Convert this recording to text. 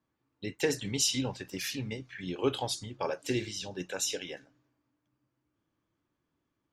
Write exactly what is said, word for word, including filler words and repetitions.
Les tests du missile ont été filmés puis retransmis par la télévision d'État syrienne.